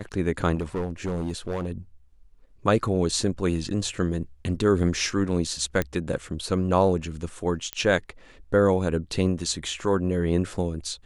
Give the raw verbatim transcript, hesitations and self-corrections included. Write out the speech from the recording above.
exactly the kind of role Julius wanted. Michael was simply his instrument, and Dervim shrewdly suspected that from some knowledge of the forged check, Beryl had obtained this extraordinary influence.